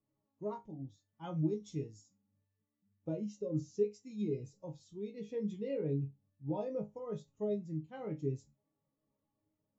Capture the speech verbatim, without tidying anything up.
grapples and winches. Based on sixty years of Swedish engineering, Reimer Forest cranes and carriages